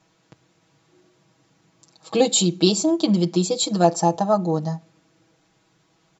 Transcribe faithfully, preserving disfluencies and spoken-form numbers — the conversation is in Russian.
включи песенки две тысячи двадцатого года